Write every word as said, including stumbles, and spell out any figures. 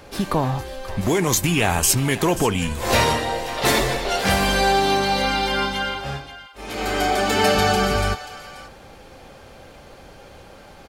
México. Buenos días, Metrópoli.